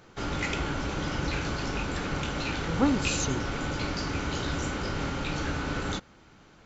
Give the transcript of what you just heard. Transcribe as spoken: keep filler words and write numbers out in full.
высший